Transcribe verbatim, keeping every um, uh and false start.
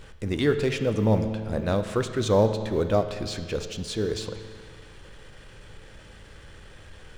In the irritation of the moment, I now first resolved to adopt his suggestion seriously.